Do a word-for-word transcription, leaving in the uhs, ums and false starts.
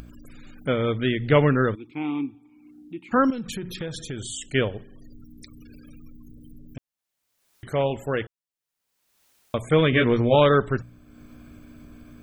uh, the governor of the town, determined to test his skill. He called for a uh, filling it with water.